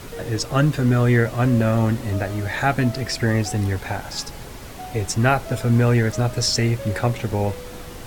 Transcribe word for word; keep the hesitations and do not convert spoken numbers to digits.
that is unfamiliar, unknown, and that you haven't experienced in your past. It's not the familiar, it's not the safe and comfortable